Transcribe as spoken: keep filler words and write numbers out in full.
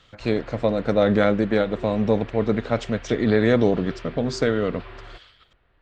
Ki kafana kadar geldiği bir yerde falan dalıp orada birkaç metre ileriye doğru gitmek, onu seviyorum.